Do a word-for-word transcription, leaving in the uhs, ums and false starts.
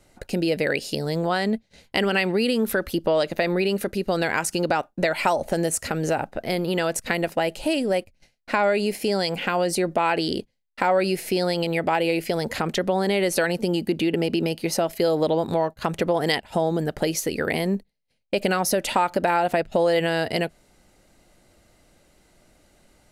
can be a very healing one. And when I'm reading for people, like if I'm reading for people and they're asking about their health and this comes up and, you know, it's kind of like, hey, like, how are you feeling? How is your body? How are you feeling in your body? Are you feeling comfortable in it? Is there anything you could do to maybe make yourself feel a little bit more comfortable and at home in the place that you're in? It can also talk about, if I pull it in a, in a